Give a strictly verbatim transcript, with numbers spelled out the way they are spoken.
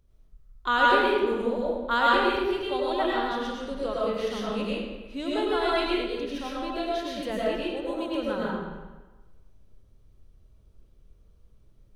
Arden গ্রহ Arden থেকে কমলা ঘাসযুক্ত ত্বকের সঙ্গে হিউম্যানয়েডের একটি সংবেদনশীল জাতির অনুমিত নাম।